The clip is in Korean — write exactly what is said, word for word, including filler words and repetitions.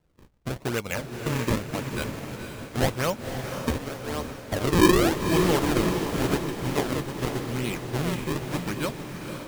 때문에 힘들어합니다. 안녕하세요. 오늘 어디로?